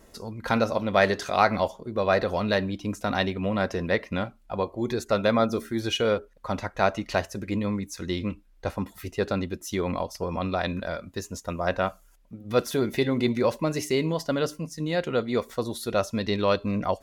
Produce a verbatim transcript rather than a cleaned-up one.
und kann das auch eine Weile tragen, auch über weitere Online-Meetings dann einige Monate hinweg. Ne? Aber gut ist dann, wenn man so physische Kontakte hat, die gleich zu Beginn irgendwie zu legen. Davon profitiert dann die Beziehung auch so im Online-Business dann weiter. Würdest du Empfehlungen geben, wie oft man sich sehen muss, damit das funktioniert? Oder wie oft versuchst du das mit den Leuten auch